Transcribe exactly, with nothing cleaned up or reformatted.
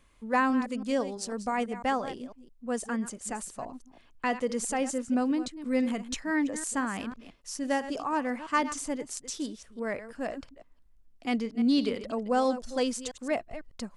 round the gills or by the belly, was unsuccessful. At the decisive moment, Grim had turned aside so that the otter had to set its teeth where it could, and it needed a well-placed grip to